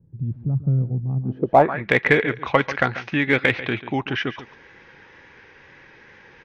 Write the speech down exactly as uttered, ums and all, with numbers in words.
Die flache romanische Balkendecke im Kreuzgang stilgerecht durch gotische